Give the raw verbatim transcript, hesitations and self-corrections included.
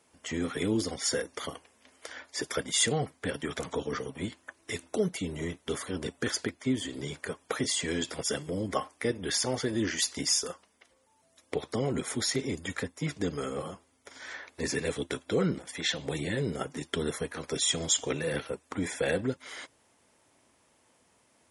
durée aux ancêtres. Cette tradition perdure encore aujourd'hui et continue d'offrir des perspectives uniques, précieuses dans un monde en quête de sens et de justice. Pourtant, le fossé éducatif demeure. Les élèves autochtones affichent en moyenne des taux de fréquentation scolaire plus faibles